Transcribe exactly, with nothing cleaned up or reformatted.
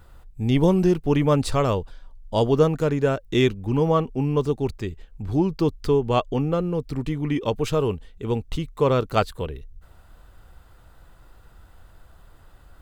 নিবন্ধের পরিমাণ ছাড়াও, অবদানকারীরা এর গুণমান উন্নত করতে ভুল তথ্য বা অন্যান্য ত্রুটিগুলি অপসারণ এবং ঠিক করার কাজ করে।